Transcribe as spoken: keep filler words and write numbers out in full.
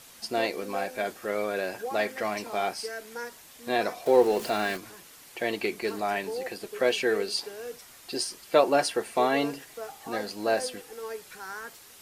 last night with my iPad Pro at a life drawing class, and I had a horrible time trying to get good lines because the pressure was just felt less refined and there was less